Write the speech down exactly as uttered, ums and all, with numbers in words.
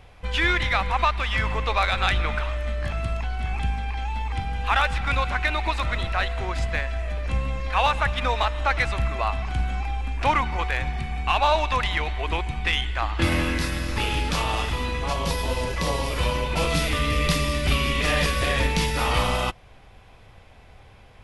キュウリがパパという言葉がないのか。原宿のタケノコ族に対抗して川崎のマッタケ族はトルコで阿波踊りを踊っていた。